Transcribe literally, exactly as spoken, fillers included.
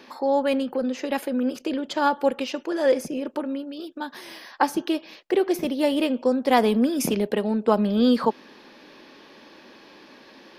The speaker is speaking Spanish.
joven y cuando yo era feminista y luchaba porque yo pueda decidir por mí misma. Así que creo que sería ir en contra de mí si le pregunto a mi hijo.